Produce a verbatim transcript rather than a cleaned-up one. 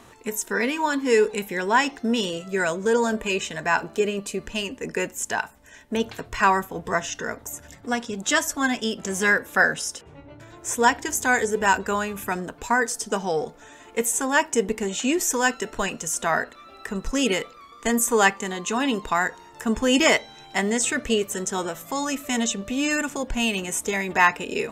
It's for anyone who, if you're like me, you're a little impatient about getting to paint the good stuff. Make the powerful brush strokes, like you just want to eat dessert first. Selective start is about going from the parts to the whole. It's selected because you select a point to start, complete it, then select an adjoining part, complete it, and this repeats until the fully finished beautiful painting is staring back at you.